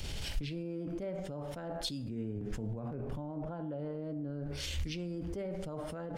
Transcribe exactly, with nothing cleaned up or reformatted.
J'étais fort fatigué, faut voir le prendre haleine. J'étais fort fatigué.